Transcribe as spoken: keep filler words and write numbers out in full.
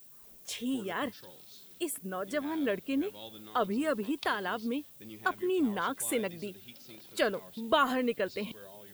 छी यार, इस नौजवान लड़के ने अभी अभी तालाब में अपनी नाक से नक दी। चलो बाहर निकलते हैं।